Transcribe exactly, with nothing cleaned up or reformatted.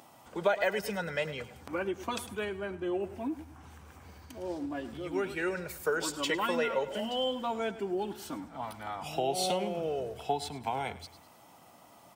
We bought everything on the menu. Very first day when they opened, oh my God. You were here when the first the Chick-fil-A opened? All the way to Wholesome. Oh no. Wholesome? Oh. Wholesome vibes.